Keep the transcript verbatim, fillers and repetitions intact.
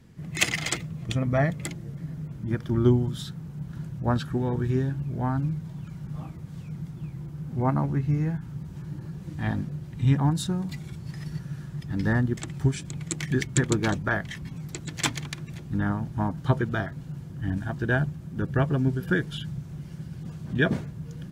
push on the back. You have to lose one screw over here, one, one over here, and here also, and then you push this paper guide back, you know, or pop it back, and after that the problem will be fixed. Yep.